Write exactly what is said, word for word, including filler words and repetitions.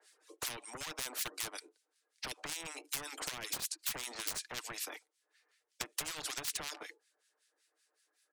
called More Than Forgiven. How being in Christ changes everything. It deals with this topic.